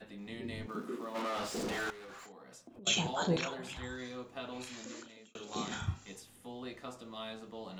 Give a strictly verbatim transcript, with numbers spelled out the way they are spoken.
the new Naber Chroma stereo chorus. Like all the other stereo pedals in the new Naber line, it's fully customizable and